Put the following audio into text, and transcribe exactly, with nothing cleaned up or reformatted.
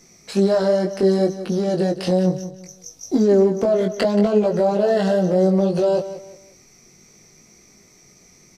किया है कि ये देखें, ये ऊपर कैंडल लगा रहे हैं भाई मर्दात।